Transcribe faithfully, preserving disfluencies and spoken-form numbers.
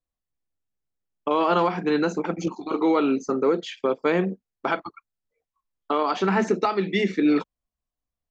اه انا واحد من الناس ما بحبش الخضار جوه الساندوتش، ففاهم. بحب. اه عشان احس بطعم البيف.